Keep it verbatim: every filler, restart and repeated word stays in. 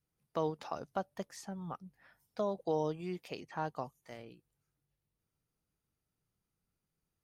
報台北的新聞多過於其他各地